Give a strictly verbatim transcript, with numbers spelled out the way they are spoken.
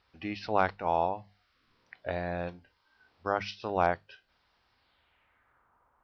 deselect all, and brush select